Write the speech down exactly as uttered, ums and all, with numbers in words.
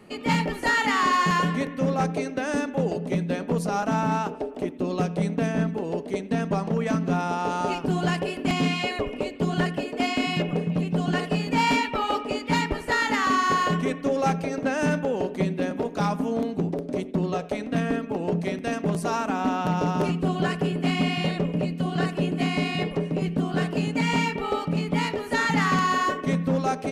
Quindembo sará. Quitula quindembo, quindembo sará. Quitula quindembo, quindembo amuyangá. Quitula quindembo, quitula quindembo, quitula quindembo, quindembo sará. Quitula quindembo, quindembo cavungo. Quitula quindembo, quindembo sará. Quitula quindembo, quitula quindembo, quitula quindembo, quindembo sará. Quitula